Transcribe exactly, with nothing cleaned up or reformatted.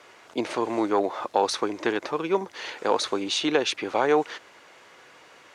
informują o swoim terytorium, o swojej sile, śpiewają.